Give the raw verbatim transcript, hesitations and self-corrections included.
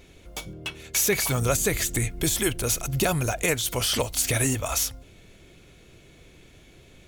sextonhundrasextio beslutas att gamla Älvsborgs slott ska rivas.